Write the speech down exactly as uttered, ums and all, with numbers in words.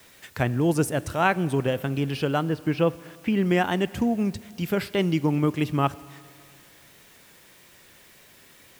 Kein loses Ertragen, so der evangelische Landesbischof, vielmehr eine Tugend, die Verständigung möglich macht.